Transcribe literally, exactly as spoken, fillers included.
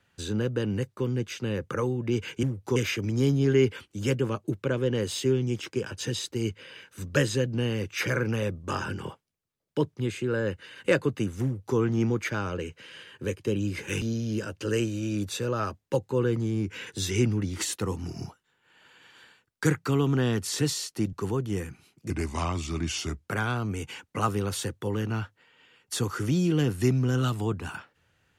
z nebe nekonečné proudy, jež měnily jedva upravené silničky a cesty v bezedné černé bahno. Potměšilé jako ty vůkolní močály, ve kterých hýjí a tlejí celá pokolení zhynulých stromů. Krkolomné cesty k vodě, kde vázely se prámy, plavila se polena, co chvíle vymlela voda.